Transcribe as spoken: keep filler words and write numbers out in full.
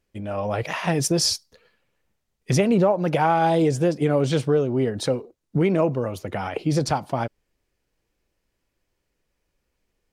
you know, like, ah, is this, is Andy Dalton the guy? Is this, you know, it was just really weird. So we know Burrow's the guy. He's a top five